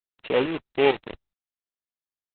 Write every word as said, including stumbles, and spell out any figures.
Салют, Полка.